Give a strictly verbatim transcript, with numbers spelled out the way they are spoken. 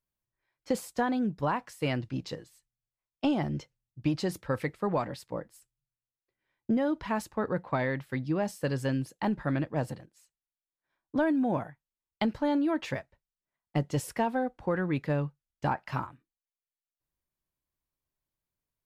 to stunning black sand beaches, and beaches perfect for water sports. No passport required for U S citizens and permanent residents. Learn more and plan your trip at discover puerto rico dot com.